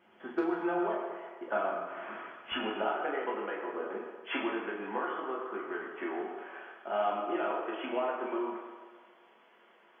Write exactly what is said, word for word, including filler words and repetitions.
Because there was no way. Um, she would not have been able to make a living. She would have been mercilessly ridiculed. Um, you know, if she wanted to move